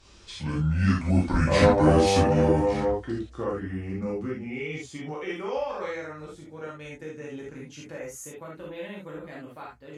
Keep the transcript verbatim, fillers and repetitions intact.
Le mie due principesse di oggi. Oh, che carino, benissimo. E loro erano sicuramente delle principesse, quantomeno in quello che hanno fatto.